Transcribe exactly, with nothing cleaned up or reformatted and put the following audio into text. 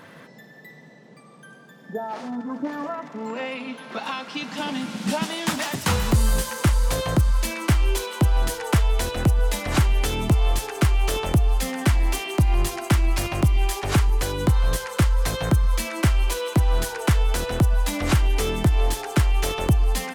You can walk away, but I'll keep coming, coming back to you.